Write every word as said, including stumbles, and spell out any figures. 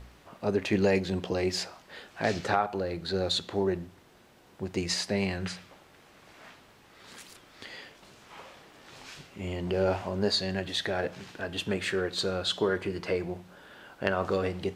other two legs in place. I had the top legs uh, supported with these stands. And uh, on this end, I just got it. I just make sure it's uh, square to the table, and I'll go ahead and get